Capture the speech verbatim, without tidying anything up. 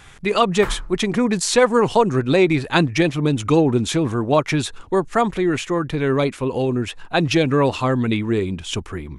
The objects, which included several hundred ladies' and gentlemen's gold and silver watches, were promptly restored to their rightful owners, and general harmony reigned supreme.